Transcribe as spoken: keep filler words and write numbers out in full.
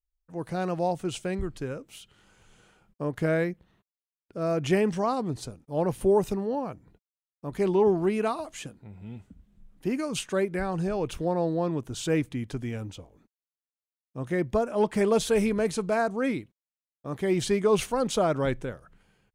were kind of off his fingertips. Okay. Uh, James Robinson on a fourth and one. Okay, a little read option. Mm-hmm. If he goes straight downhill, it's one-on-one with the safety to the end zone. Okay, but, okay, let's say he makes a bad read. Okay, you see he goes front side right there.